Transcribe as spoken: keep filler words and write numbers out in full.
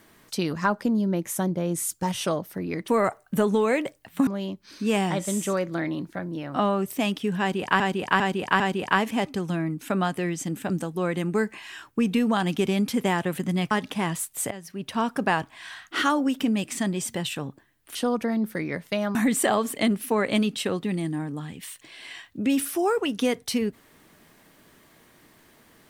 too. How can you make Sundays special for your for the Lord? Family? Yes. I've enjoyed learning from you. Oh, thank you, Heidi. Heidi, Heidi, Heidi. I've had to learn from others and from the Lord, and we're we do want to get into that over the next podcasts as we talk about how we can make Sunday special. Children, for your family, ourselves, and for any children in our life. Before we get to